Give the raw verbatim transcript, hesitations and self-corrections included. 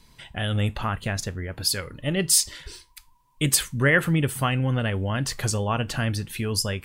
and they podcast every episode. And it's it's rare for me to find one that I want, because a lot of times it feels like